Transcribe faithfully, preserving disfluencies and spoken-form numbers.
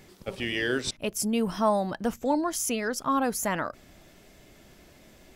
a few years. Its new home, the former Sears Auto Center.